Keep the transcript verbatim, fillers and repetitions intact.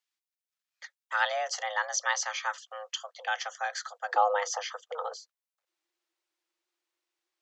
Parallel zu den Landesmeisterschaften trug die deutsche Volksgruppe Gaumeisterschaften aus.